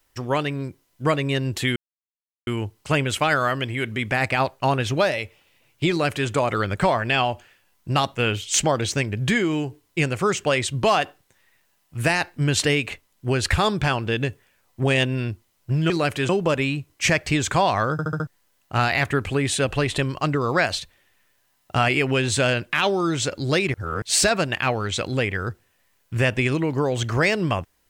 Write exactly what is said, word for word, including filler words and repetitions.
running running in to claim his firearm, and he would be back out on his way. He left his daughter in the car. Now, not the smartest thing to do in the first place, but that mistake was compounded when he left his nobody checked his car uh, after police uh, placed him under arrest. Uh, it was uh, hours later, seven hours later, that the little girl's grandmother